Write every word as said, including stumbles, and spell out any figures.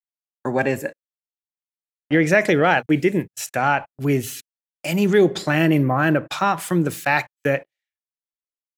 Or what is it? You're exactly right. We didn't start with any real plan in mind apart from the fact that